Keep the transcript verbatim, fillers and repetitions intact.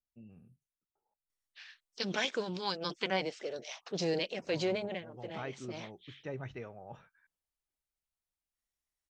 うん。でもバイクももう乗ってないですけどね。じゅうねん、やっぱりじゅうねんぐらい乗ってないですね。バイクも売っちゃいましたよ、もう。